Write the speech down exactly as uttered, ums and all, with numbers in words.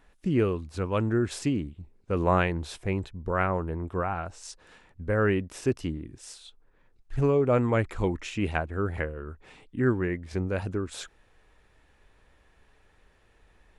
Fields of undersea, the lines faint brown in grass, buried cities. Pillowed on my coat she had her hair, earwigs in the heather